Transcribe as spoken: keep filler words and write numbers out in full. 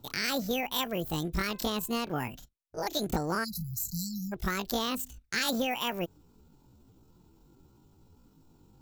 I Hear Everything Podcast Network. Looking to launch your podcast? I Hear Everything.